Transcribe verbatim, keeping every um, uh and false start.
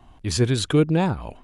Is it as good now?